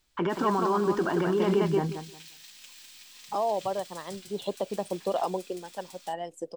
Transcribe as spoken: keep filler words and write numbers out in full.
حاجات رمضان بتبقى جميلة جدا. اه، بره كان عندي حته كده في الطرقه، ممكن مثلا احط عليها الزيتون